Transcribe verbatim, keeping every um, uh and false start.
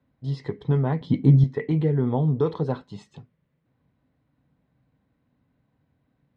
Disques Pneuma qui édite également d'autres artistes.